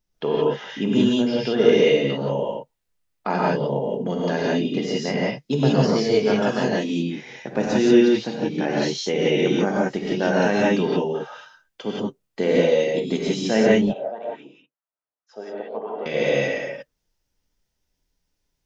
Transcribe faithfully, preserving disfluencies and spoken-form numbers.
と、移民の人への、あの、問題ですね。今の政権がかなり、やっぱりそういう人たちに対して、抑圧的な態度をとっていて、実際に、そういうところで、